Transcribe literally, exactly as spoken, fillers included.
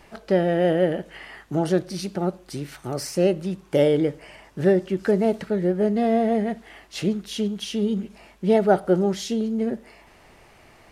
Mon gentil petit français, dit-elle, veux-tu connaître le bonheur? Chine, chine, chine, viens voir comme on chine.